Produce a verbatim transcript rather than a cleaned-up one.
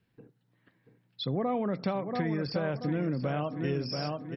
So what I want to talk to you this afternoon about is about